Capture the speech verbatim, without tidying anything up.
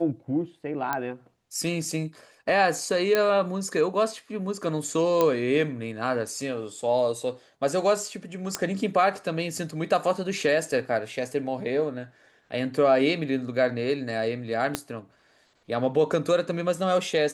concurso, sei lá, né? Sim, sim. É, isso aí é a música. Eu gosto desse tipo de música, eu não sou emo nem nada assim, eu só, eu só. Mas eu gosto desse tipo de música. Linkin Park também, sinto muita falta do Chester, cara. Chester morreu, né? Aí entrou a Emily no lugar nele, né? A Emily Armstrong. E é uma boa cantora também, mas não é o Chester.